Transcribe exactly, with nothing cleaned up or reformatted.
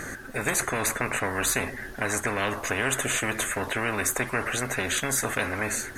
This caused controversy, as it allowed players to shoot photorealistic representations of enemies.